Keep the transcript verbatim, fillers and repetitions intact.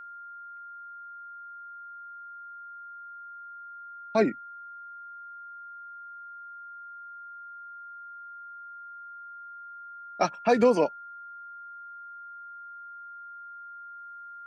はい。あ、はい、どうぞ。